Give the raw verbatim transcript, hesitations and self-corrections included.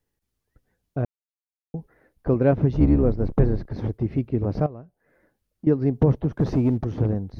A caldrà afegir-hi les despeses que certifiqui la sala i els impostos que siguin procedents.